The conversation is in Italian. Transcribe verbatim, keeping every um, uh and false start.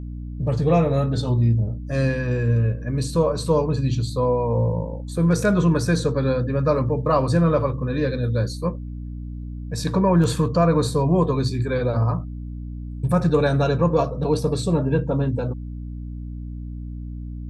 in particolare l'Arabia Saudita. E, e mi sto, e sto, come si dice, sto, sto investendo su me stesso per diventare un po' bravo sia nella falconeria che nel resto. E siccome voglio sfruttare questo vuoto che si creerà, infatti dovrei andare proprio a- da questa persona direttamente a